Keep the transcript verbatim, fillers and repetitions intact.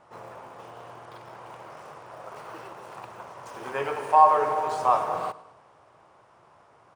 In the name of the Father, and of the Son,